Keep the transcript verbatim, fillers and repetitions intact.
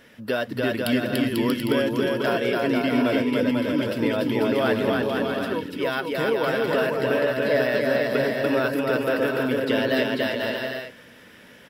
ጊዜዎች በታሪክ እንዲመለከት ምክንያት ሆነዋል። ኢትዮጵያ ከህወሓት ጋር በተያያዘ በህግ ማስቀመጥ ይቻላል።